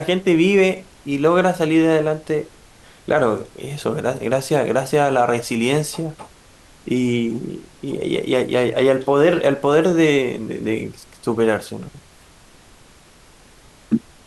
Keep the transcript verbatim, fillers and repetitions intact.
gente vive y logra salir adelante, claro, eso, gra- gracias, gracias a la resiliencia y, y, y- y- y- y al poder, al poder de, de- de superarse, ¿no?